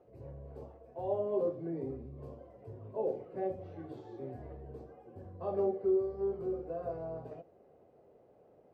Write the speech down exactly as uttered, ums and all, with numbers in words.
all of me. Oh, can't you see I'm no good without